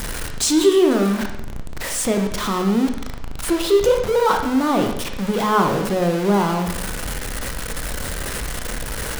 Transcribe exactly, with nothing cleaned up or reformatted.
"Dear," said Tommy, for he did not like the owl very well.